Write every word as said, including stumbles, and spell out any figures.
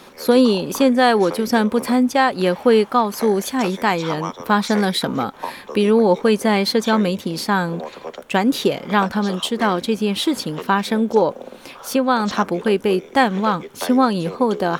所以现在我就算不参加，也会告诉下一代人发生了什么。比如我会在社交媒体上转帖，让他们知道这件事情发生过，希望它不会被淡忘，希望以后的